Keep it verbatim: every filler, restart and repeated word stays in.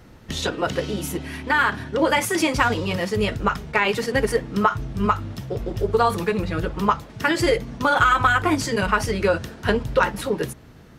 什么的意思。那如果在四线腔里面呢，是念马该，就是那个是马马，我我我不知道怎么跟你们形容，就马，它就是么啊妈，但是呢，它是一个很短促的。